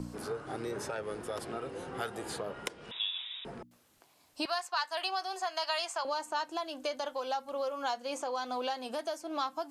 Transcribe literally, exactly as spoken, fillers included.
आणि साहेबांचं असणार हार्दिक स्वागत। ही बस पाथर्डीमधून संध्याकाळी सव्वा सात ला निघते तर कोल्हापूरवरून रात्री सव्वा नऊ ला निघत असून माफक